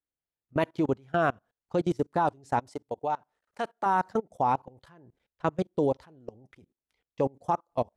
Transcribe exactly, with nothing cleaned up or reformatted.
มัทธิวบทที่ห้าข้อยี่สิบเก้าถึงสามสิบบอกว่าถ้าตาข้างขวาของท่านทำให้ตัวท่านหลงผิดจงควักออก